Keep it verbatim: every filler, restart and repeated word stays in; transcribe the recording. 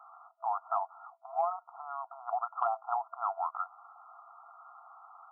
One to be able to track healthcare workers.